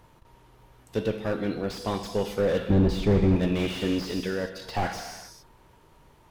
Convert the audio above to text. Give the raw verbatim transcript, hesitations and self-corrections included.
The department responsible for administrating the nation's indirect tax